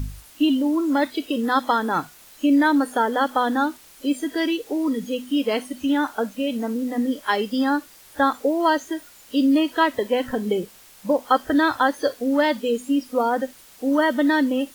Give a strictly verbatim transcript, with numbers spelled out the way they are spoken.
कि लून मर्च किन्ना पाना, किन्ना मसाला पाना। इस करी हून जेह्की रैसिपियां अग्गे नमीं नमीं आई दियां तां ओह् अस इन्ने घट्ट गै खंदे। बो अपना अस उ'ऐ देसी सोआद उ'ऐ बनाने